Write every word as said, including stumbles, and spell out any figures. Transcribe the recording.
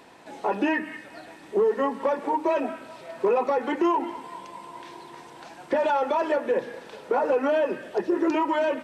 Adik, wedu koi kuban, wala koi bidu. Kera ambal yabde, bala luel, asir keluguel.